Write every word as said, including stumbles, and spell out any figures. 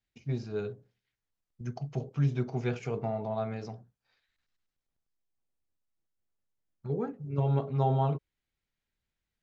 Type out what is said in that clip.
Plus, euh, du coup, pour plus de couverture dans, dans la maison. Ouais, norma- normal,